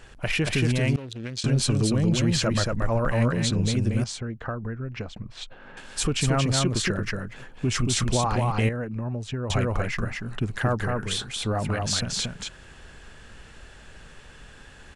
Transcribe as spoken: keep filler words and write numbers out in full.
I shifted, I shifted the angles of incidence of the wings, reset my propeller angles, and made the necessary carburetor adjustments. Switching, Switching on the supercharger, which would which supply, supply air at normal zero, zero high pressure, pressure to the carburetors throughout, throughout my descent.